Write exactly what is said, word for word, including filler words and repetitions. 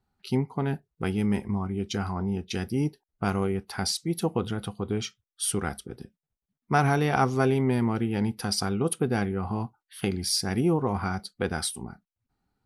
کیم کنه و یه معماری جهانی جدید برای تثبیت و قدرت خودش صورت بده. مرحله اولی معماری یعنی تسلط به دریاها خیلی سریع و راحت به دست اومد.